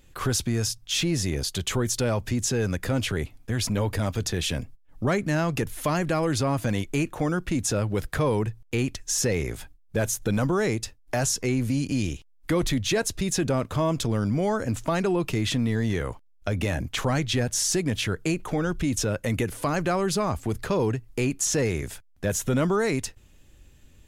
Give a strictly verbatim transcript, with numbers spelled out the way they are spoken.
Crispiest, cheesiest Detroit-style pizza in the country. There's no competition. Right now, get five dollars off any eight-corner pizza with code eight save. That's the number eight, S A V E. Go to jets pizza dot com to learn more and find a location near you. Again, try Jet's signature eight-corner pizza and get five dollars off with code eight save. That's the number eight,